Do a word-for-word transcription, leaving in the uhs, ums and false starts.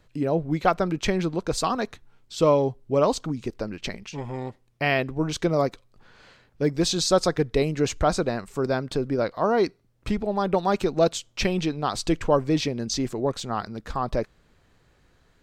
you know, we got them to change the look of Sonic. So what else can we get them to change? Mm-hmm. And we're just going to like, like this is such like a dangerous precedent for them to be like, all right, people online don't like it. Let's change it and not stick to our vision and see if it works or not in the context.